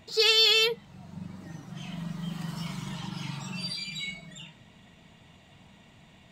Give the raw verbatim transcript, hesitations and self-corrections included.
शेर।